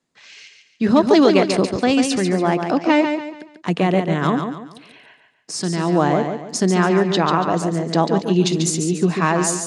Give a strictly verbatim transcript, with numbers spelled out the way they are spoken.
You hopefully will get to a place where you're like, okay, I get it now. So now what? So now your job as an adult with agency who has